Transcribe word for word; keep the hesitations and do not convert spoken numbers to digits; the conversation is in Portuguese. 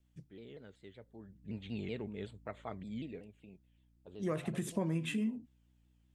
disciplina, seja por dinheiro mesmo para a família, enfim. Às vezes, e eu acho que principalmente